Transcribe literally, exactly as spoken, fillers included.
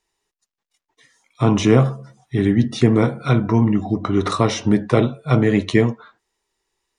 Anger est le huitième album du groupe de thrash metal américain